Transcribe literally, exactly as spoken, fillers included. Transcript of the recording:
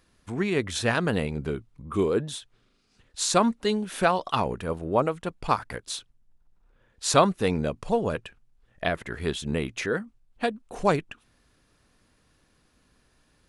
Re-examining the goods, something fell out of one of the pockets, something the poet, after his nature, had quite